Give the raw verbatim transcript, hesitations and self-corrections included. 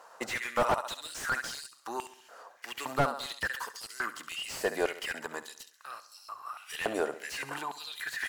cebime attım, sanki bu budumdan bir et koparır gibi hissediyorum kendime dedi. Allah Allah. Veremiyorum dedi. Cemile o kadar kötü bir